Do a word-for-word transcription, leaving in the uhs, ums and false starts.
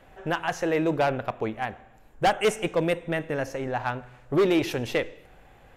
na asalay lugar na kapuy-an. That is a commitment nila sa ilahang relationship.